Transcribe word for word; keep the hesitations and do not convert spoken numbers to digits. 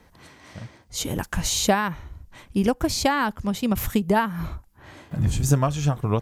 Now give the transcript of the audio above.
שאלה קשה. היא לא קשה כמו שהיא מפחידה. אני חושב שזה משהו שאנחנו לא